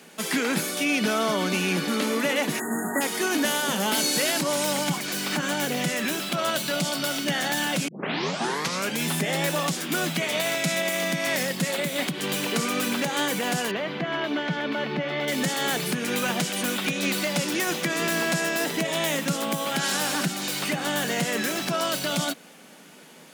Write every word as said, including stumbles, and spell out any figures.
昨日に触れたくなっても晴れることのない背を向けてうなだれたままで夏は過ぎてゆくけど